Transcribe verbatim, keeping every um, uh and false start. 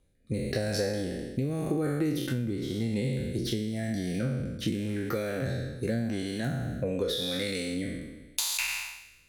ne Tanzania newankubadde ekitundu ekinene ekyennyanja eno kiri mu Uganda era ng'erina omugaso munene nnyo.